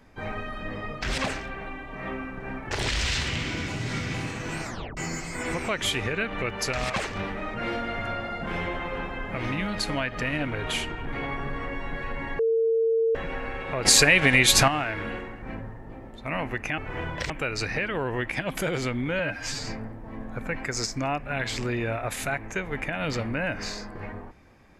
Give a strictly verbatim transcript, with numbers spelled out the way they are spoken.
Looked like she hit it, but uh, immune to my damage. Oh, it's saving each time. So I don't know if we count, count that as a hit or if we count that as a miss. I think because it's not actually uh, effective, we count it as a miss.